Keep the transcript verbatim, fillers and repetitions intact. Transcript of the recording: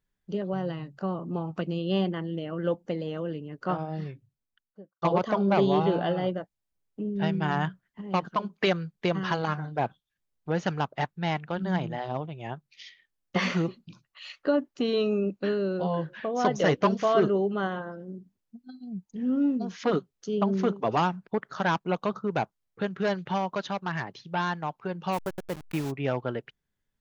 เรียกว่าอะไรอะ ก็มองไปในแง่นั้นแล้ว ลบไปแล้ว อะไรเงี้ย ใชก็ ่ คือเเขขาาก็ทต้องแบำดีบว่า หรืออะไรแบบ อืใช่ม ไหม ใช่คเราก็ต่้ะ องเตรียม เตรีใชย่มพลังค่ะ แบบไว้สำหรับ Ant-Man ก็อืเหนื่อยแล้ม ว อย่างเงี้ย ต้องฮึบ ก็จริง เออ เออ เพราะว่สาเดีงส๋ยัวคตุ้ณพ่อองฝึก รู้มา อืม อืม ต้องฝึก จริง ต้องฝึกแบบว่าพูดครับ แล้วก็คือแบบเพื่อน ๆ พ่อก็ชอบมาหาที่บ้านเนาะ เพื่อนพ่อก็จะเป็นฟีลเดียวกันเลย